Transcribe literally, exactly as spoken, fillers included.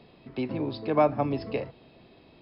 थी, उसके बाद हम इसके